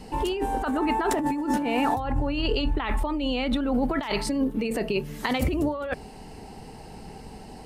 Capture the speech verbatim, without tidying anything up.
कि सब लोग इतना कंफ्यूज हैं और कोई एक प्लेटफॉर्म नहीं है जो लोगों को डायरेक्शन दे सके, एंड आई थिंक वो